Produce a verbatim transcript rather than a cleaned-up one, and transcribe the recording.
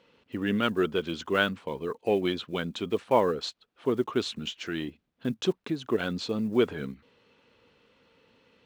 He remembered that his grandfather always went to the forest for the Christmas tree, and took his grandson with him.